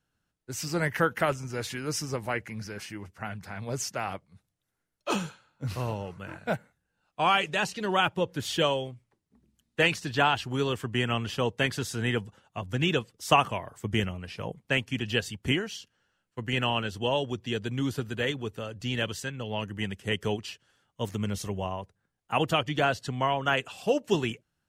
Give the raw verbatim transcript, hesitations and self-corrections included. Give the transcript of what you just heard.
This isn't a Kirk Cousins issue. This is a Vikings issue with primetime. Let's stop. Oh, man. All right, that's going to wrap up the show. Thanks to Josh Wheeler for being on the show. Thanks to Vanita, uh, Vanita Sakar for being on the show. Thank you to Jesse Pierce for being on as well with the, uh, the news of the day with uh, Dean Evason no longer being the K coach of the Minnesota Wild. I will talk to you guys tomorrow night, hopefully